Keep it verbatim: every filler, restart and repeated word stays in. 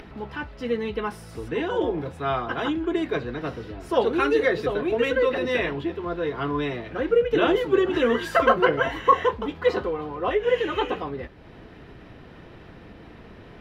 もうタッチで抜いてます。レオンがさ、ラインブレーカーじゃなかったじゃん。そう、勘違いしてさ、コメントでね、教えてもらったけど、あのね、ライブレ見てるライブレ見てる動きするんだよ。びっくりしたところ、ライブレってなかったかみたいな。